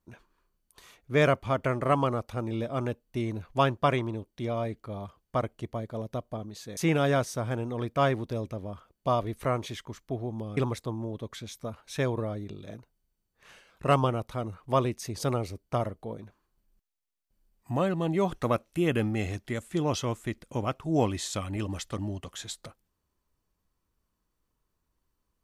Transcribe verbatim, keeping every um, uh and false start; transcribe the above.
Veerabhadran Ramanathanille annettiin vain pari minuuttia aikaa parkkipaikalla tapaamiseen. Siinä ajassa hänen oli taivuteltava paavi Franciscus puhumaan ilmastonmuutoksesta seuraajilleen. Ramanathan valitsi sanansa tarkoin. Maailman johtavat tiedemiehet ja filosofit ovat huolissaan ilmastonmuutoksesta.